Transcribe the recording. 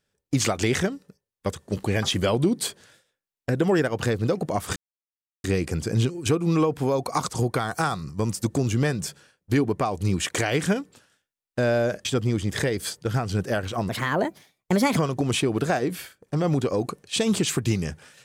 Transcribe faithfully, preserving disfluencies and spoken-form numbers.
iets laat liggen, wat de concurrentie wel doet, uh, dan word je daar op een gegeven moment ook op afgerekend. En zo, zodoende lopen we ook achter elkaar aan. Want de consument wil bepaald nieuws krijgen. Uh, als je dat nieuws niet geeft, dan gaan ze het ergens anders halen. En we zijn gewoon een commercieel bedrijf en wij moeten ook centjes verdienen.